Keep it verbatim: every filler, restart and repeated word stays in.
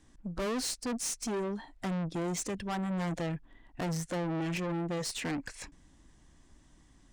Both stood still and gazed at one another as though measuring their strength.